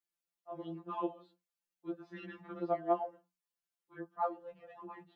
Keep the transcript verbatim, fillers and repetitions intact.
among those with the same income as our own, we're probably getting away